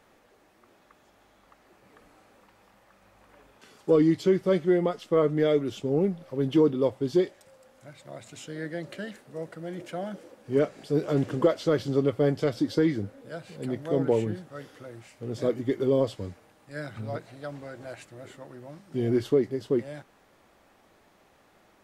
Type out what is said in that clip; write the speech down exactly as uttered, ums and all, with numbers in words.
Well, you two, thank you very much for having me over this morning. I've enjoyed the loft visit. That's nice to see you again, Keith. Welcome any time. Yeah, so, and congratulations on a fantastic season. Yes, and your combine wins. Very pleased. And let's yeah. hope you get the last one. Yeah, like the Young Bird National, that's what we want. Yeah, this week, next week. Yeah.